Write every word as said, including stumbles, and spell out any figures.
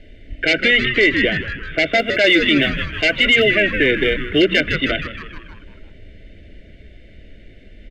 各駅停車笹塚行きがはち両編成で到着します。